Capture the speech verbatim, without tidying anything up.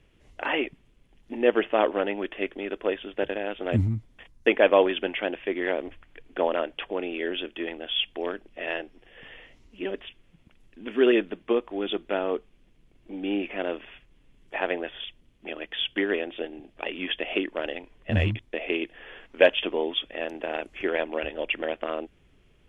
I never thought running would take me the places that it has, and I mm-hmm. think I've always been trying to figure out, I'm going on twenty years of doing this sport, and, you know, it's really, the book was about me kind of having this, you know, experience, and I used to hate running, and mm-hmm. I used to hate vegetables, and uh, here I am running ultramarathon